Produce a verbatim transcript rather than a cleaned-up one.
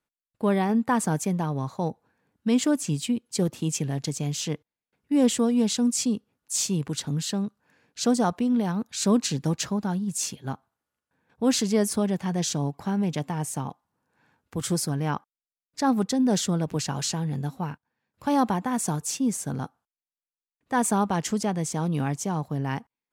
果然大嫂见到我后，没说几句就提起了这件事，越说越生气，泣不成声，手脚冰凉，手指都抽到一起了。我使劲搓着她的手，宽慰着大嫂。不出所料，丈夫真的说了不少伤人的话，快要把大嫂气死了。大嫂把出嫁的小女儿叫回来，